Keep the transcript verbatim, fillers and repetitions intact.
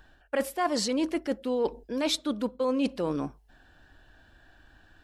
представя жените като нещо допълнително.